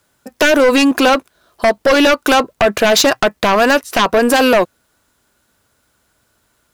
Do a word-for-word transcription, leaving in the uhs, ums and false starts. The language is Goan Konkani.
कलकत्ता रोविंग क्लब हो पयलो क्लब अठराशें अठ्ठावनांत स्थापन जाल्लो.